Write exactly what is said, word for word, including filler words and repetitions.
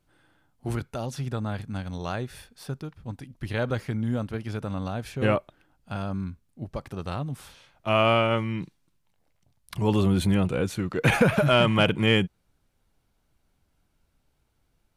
Hoe vertaalt zich dat naar, naar een live setup? Want ik begrijp dat je nu aan het werken bent aan een live show. Ja. Um, hoe pakte dat aan? Of? Um, wel, dat zijn we dus nu aan het uitzoeken. uh, maar nee...